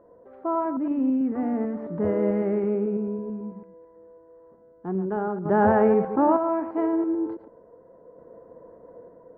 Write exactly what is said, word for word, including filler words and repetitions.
for me this day, and I'll die for him